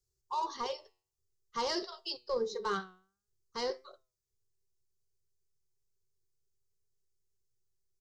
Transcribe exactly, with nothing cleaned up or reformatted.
哦，还还要做运动是吧？还要做